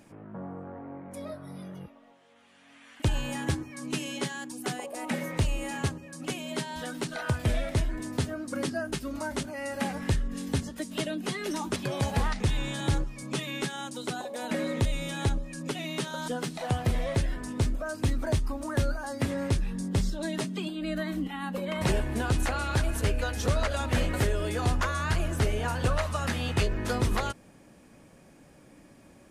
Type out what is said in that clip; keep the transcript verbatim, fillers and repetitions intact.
Hypnotize, take control of me. Feel your eyes, they all over me. Get the vibe.